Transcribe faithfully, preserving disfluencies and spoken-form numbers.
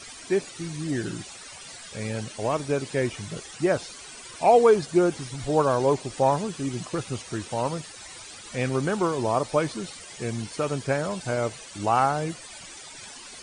fifty years, and a lot of dedication. But yes, always good to support our local farmers, even Christmas tree farmers. And remember, a lot of places in southern towns have live